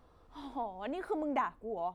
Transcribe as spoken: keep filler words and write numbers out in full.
อ๋อนี่คือมึงด่ากูเหรอ